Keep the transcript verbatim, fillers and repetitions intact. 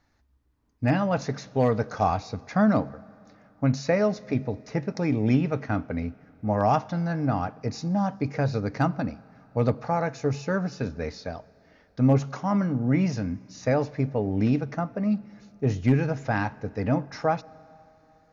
Now let's explore the costs of turnover. When salespeople typically leave a company, more often than not, it's not because of the company or the products or services they sell. The most common reason salespeople leave a company is due to the fact that they don't trust